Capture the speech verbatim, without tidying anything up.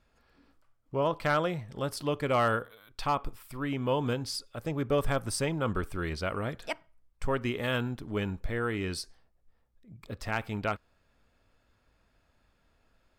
Well, Callie, let's look at our top three moments. I think we both have the same number three. Is that right? Yep. Toward the end, when Perry is attacking Doctor